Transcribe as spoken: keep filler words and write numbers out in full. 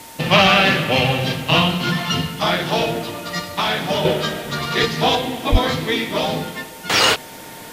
Hi-ho, hum, hi-ho, hi-ho, it's home from work we go.